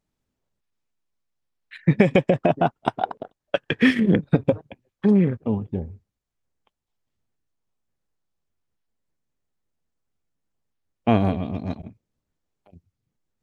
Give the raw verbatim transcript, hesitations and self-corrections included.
面白い。うんうんうんうんうん。